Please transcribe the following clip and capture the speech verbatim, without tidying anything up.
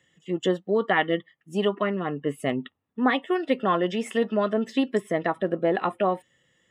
Futures both added zero point one percent. Micron Technology slid more than three percent after the bell after